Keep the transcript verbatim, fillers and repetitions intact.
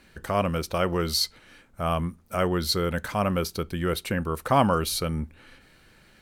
economist. I was um, I was an economist at the U S Chamber of Commerce, and